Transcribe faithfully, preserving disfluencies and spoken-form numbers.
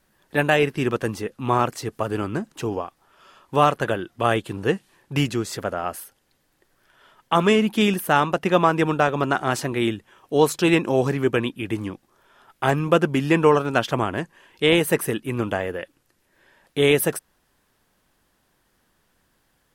രണ്ടായിരത്തി ഇരുപത്തിയഞ്ച് മാർച്ച് പതിനൊന്ന് ചൊവ്വ. വാർത്തകൾ വായിക്കുന്നത് ദിജു ശിവദാസ്. അമേരിക്കയിൽ സാമ്പത്തിക മാന്ദ്യമുണ്ടാകുമെന്ന ആശങ്കയിൽ ഓസ്ട്രേലിയൻ ഓഹരി വിപണി ഇടിഞ്ഞു. അൻപത് ബില്യൺ ഡോളറിന്റെ നഷ്ടമാണ് എ എസ് എക്സിൽ ഇന്നുണ്ടായത്. A S X